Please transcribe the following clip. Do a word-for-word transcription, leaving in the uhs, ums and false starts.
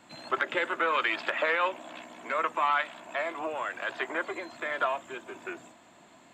with the capabilities to hail, notify, and warn at significant standoff distances.